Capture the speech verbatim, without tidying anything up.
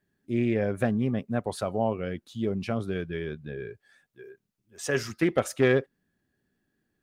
et euh, Vanier maintenant pour savoir euh, qui a une chance de, de, de, de, de s'ajouter parce que